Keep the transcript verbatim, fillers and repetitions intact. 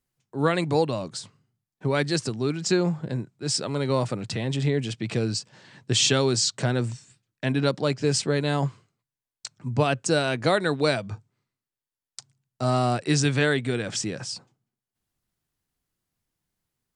Running Bulldogs, who I just alluded to, and this I'm going to go off on a tangent here just because the show is kind of ended up like this right now. But uh, Gardner Webb uh, is a very good F C S.